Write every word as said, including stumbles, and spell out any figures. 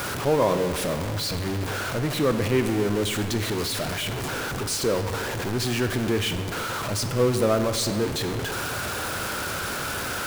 Hold on, old fellow, said he. I think you are behaving in a most ridiculous fashion. But still, if this is your condition, I suppose that I must submit to it.